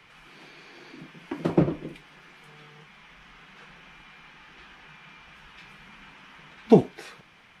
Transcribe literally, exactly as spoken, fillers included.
Тут.